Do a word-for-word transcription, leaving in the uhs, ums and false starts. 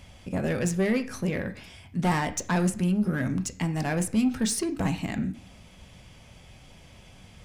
together, it was very clear that I was being groomed and that I was being pursued by him.